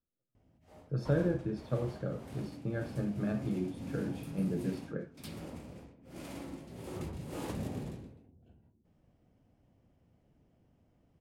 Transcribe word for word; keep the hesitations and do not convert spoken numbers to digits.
The site of this telescope is near Saint Matthew's Church in the district.